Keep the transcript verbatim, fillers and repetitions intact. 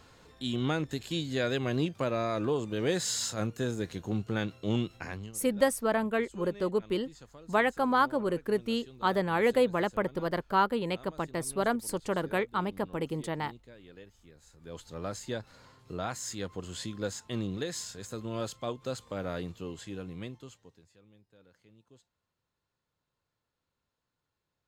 y mantequilla de maní para los bebés antes de que cumplan un año. சித்தஸ்வரங்கள் ஒரு தொகுப்பில் வழக்கமாக ஒரு கிருதி அதன் அழகை வளப்படுத்துவதற்காக இணைக்கப்பட்ட ஸ்வரம் சொற்றொடர்கள் அமைக்கப்படுகின்றன. La Asia por sus siglas en inglés, estas nuevas pautas para introducir alimentos potencialmente alergénicos